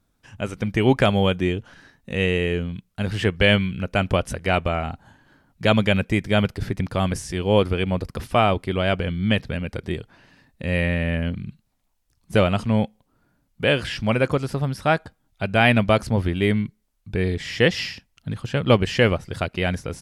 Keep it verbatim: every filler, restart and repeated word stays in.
אז אתם תראו כמה הוא אדיר. אני חושב שבאם נתן פה הצגה גם הגנתית, גם התקפית עם כמה מסירות ורימה עוד התקפה, הוא כאילו היה באמת באמת אדיר. זהו, אנחנו בערך שמונה דקות לסוף המשחק, עדיין הבאקס מובילים בשש, אני חושב, לא, בשבע, סליחה, כי יאניס